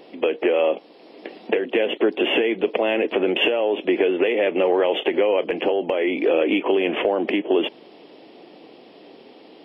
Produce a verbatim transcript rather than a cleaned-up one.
but uh, they're desperate to save the planet for themselves because they have nowhere else to go. I've been told by uh, equally informed people as